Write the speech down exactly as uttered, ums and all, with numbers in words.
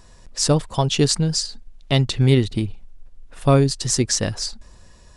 self-consciousness, and timidity, foes to success.